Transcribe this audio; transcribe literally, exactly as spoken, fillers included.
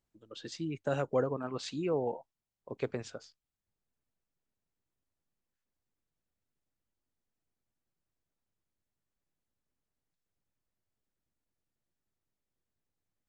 No sé si estás de acuerdo con algo así o, o qué pensás.